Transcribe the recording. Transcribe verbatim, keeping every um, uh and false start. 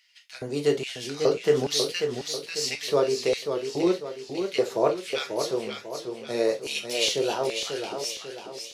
Dann wieder die alte Muster, Muster, Sexualität, Sexualität, der Fortpflanzung, äh, ethische Lauf,